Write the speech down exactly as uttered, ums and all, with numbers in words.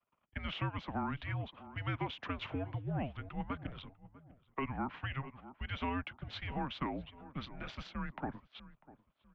In the service of our ideals, we may thus transform the world into a mechanism. Out of our freedom, we desire to conceive ourselves as necessary products.